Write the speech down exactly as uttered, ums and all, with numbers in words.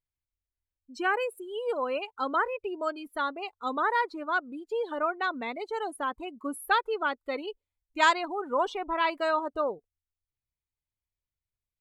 જ્યારે સી.ઈ.ઓ.એ અમારી ટીમોની સામે અમારા જેવા બીજી હરોળના મેનેજરો સાથે ગુસ્સાથી વાત કરી ત્યારે હું રોષે ભરાઈ ગયો હતો.